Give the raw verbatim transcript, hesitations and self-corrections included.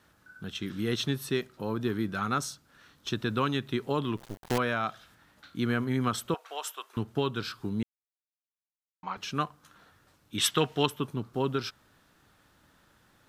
Znači, vijećnici, ovdje vi danas ćete donijeti odluku koja ima, ima sto posto podršku mačno i sto posto podršku